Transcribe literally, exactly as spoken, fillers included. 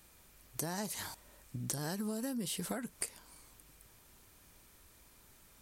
Der, der var det mye folk.